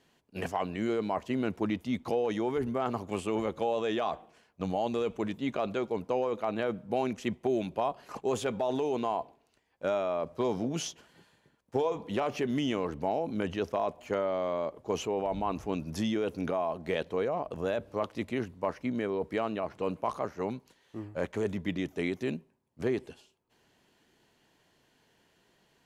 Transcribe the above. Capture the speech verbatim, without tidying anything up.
Në famë një marrëtimin politik ka jo vetëm brenda Kosovës, ka edhe jashtë. Në mandë dhe politika ndërkombëtare kanë herë bojnë kësi pompa ose ballona provus, por ja që mirë është bo, me gjithat që Kosova ma në fund nxirret nga getoja dhe praktikisht Bashkimi Evropian ja shton pak a shumë mm. kredibilitetin vetës.